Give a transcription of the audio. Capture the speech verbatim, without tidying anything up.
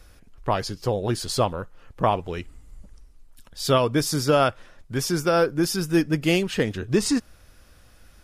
Probably until at least the summer, probably. So this is uh this is the this is the, the game changer. This is